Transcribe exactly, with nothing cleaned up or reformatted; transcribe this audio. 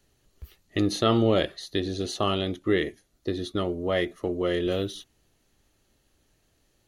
In some ways, this is a silent grief; this is no wake for wailers.